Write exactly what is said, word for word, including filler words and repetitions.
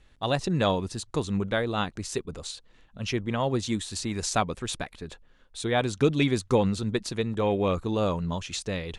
I let him know that his cousin would very likely sit with us, and she had been always used to see the Sabbath respected, so he had as good leave his guns and bits of indoor work alone while she stayed.